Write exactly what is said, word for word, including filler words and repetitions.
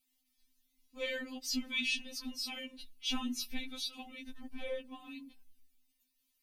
Where observation is concerned, chance favors only the prepared mind.